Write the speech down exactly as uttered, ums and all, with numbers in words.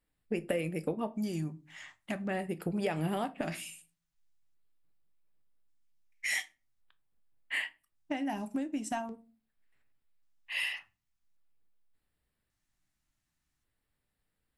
Vì tiền thì cũng không nhiều, đam mê thì cũng dần hết rồi. Thế là không biết vì sao.